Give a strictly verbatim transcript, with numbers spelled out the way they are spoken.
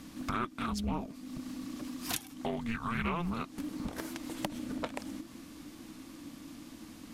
bit as well. I'll get right on that.